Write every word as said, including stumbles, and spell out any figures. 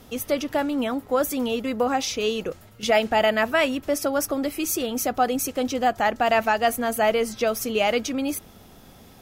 motorista de caminhão, cozinheiro e borracheiro. Já em Paranavaí, pessoas com deficiência podem se candidatar para vagas nas áreas de auxiliar administrativo